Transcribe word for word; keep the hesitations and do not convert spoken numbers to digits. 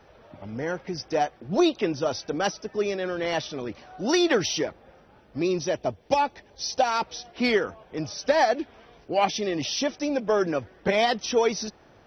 America's debt weakens us domestically and internationally. Leadership means that the buck stops here. Instead, Washington is shifting the burden of bad choices